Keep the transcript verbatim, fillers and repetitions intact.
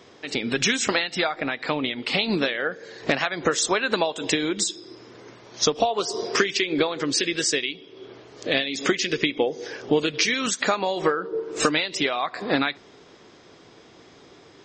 The Jews from Antioch and Iconium came there, and having persuaded the multitudes, so Paul was preaching, going from city to city, and he's preaching to people. Well, the Jews come over from Antioch, and I